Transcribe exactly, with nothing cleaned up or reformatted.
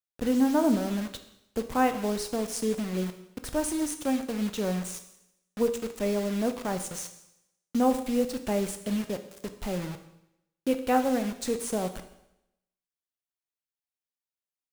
But in another moment, the quiet voice fell soothingly, expressing a strength of endurance which would fail in no crisis, nor fear to face any depth of pain, yet gathering to itself